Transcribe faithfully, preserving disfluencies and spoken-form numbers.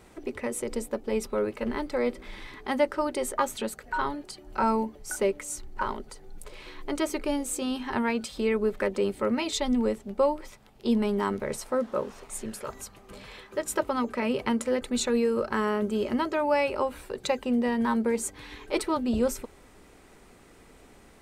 because it is the place where we can enter it, and the code is asterisk pound oh six pound. And as you can see uh, right here, we've got the information with both email numbers for both SIM slots. Let's tap on OK, and let me show you uh, the another way of checking the numbers. It will be useful.